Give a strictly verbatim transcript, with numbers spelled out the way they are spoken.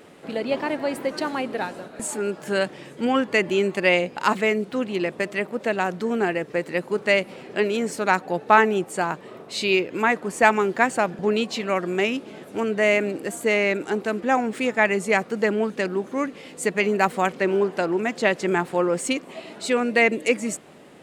Copilărie, care vă este cea mai dragă? Sunt multe dintre aventurile petrecute la Dunăre, petrecute în insula Copanița și mai cu seamă în casa bunicilor mei, unde se întâmpleau în fiecare zi atât de multe lucruri, se prindea foarte multă lume, ceea ce mi-a folosit și unde există